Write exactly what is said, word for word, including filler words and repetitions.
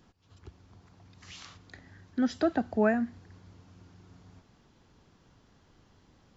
ну что такое